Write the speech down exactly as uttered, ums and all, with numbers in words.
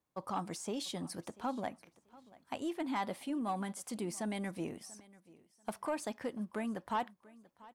conversations with the public. I even had a few moments to do some interviews. Of course, I couldn't bring the pod